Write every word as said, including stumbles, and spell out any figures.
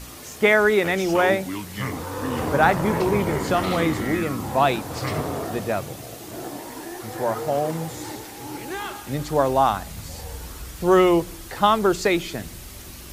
scary in any way, but I do believe in some ways we invite the devil into our homes and into our lives through conversation,